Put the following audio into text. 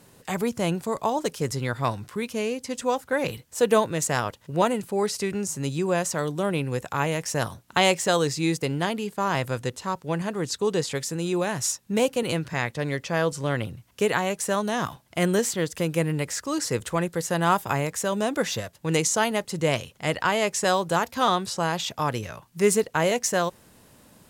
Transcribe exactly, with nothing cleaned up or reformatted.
Everything for all the kids in your home, pre-K to twelfth grade. So don't miss out. One in four students in the U S are learning with I X L. I X L is used in ninety-five of the top one hundred school districts in the U S. Make an impact on your child's learning. Get I X L now. And listeners can get an exclusive twenty percent off I X L membership when they sign up today at I X L dot com slash audio. Visit I X L.